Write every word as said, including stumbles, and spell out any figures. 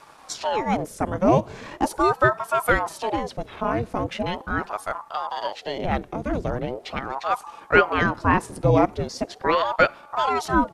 Here in Somerville, a school focuses on students with high-functioning autism, A D H D, and other learning challenges. Right now, classes go up to sixth grade, but leaders hope